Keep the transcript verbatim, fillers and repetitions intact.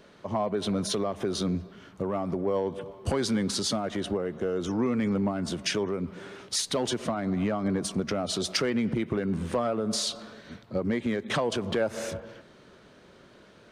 Wahhabism and Salafism around the world, poisoning societies where it goes, ruining the minds of children, stultifying the young in its madrasas, training people in violence, uh, making a cult of death,